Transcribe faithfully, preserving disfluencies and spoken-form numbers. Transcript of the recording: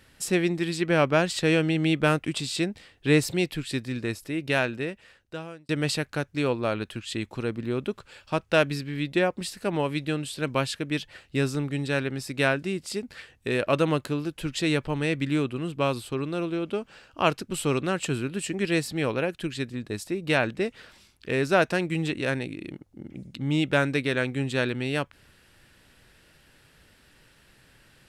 Sevindirici bir haber, Xiaomi Mi Band üç için resmi Türkçe dil desteği geldi. Daha önce meşakkatli yollarla Türkçeyi kurabiliyorduk. Hatta biz bir video yapmıştık ama o videonun üstüne başka bir yazılım güncellemesi geldiği için e, adam akıllı Türkçe yapamayabiliyordunuz. Bazı sorunlar oluyordu. Artık bu sorunlar çözüldü çünkü resmi olarak Türkçe dil desteği geldi. E, zaten günce yani Mi Band'e gelen güncellemeyi yap.